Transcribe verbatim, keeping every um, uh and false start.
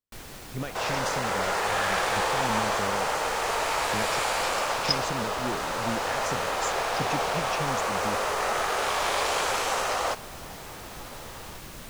he might change some of the, uh, the fundamental, you know, change some of the, the accidents, but you can't change the defect.